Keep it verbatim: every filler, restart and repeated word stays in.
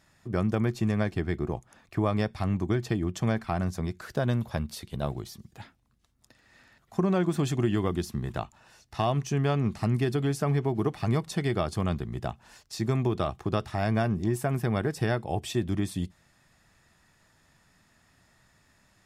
면담을 진행할 계획으로 교황의 방북을 재요청할 가능성이 크다는 관측이 나오고 있습니다. 코로나십구 소식으로 이어가겠습니다. 다음 주면 단계적 일상회복으로 방역체계가 전환됩니다. 지금보다 보다 다양한 일상생활을 제약 없이 누릴 수 있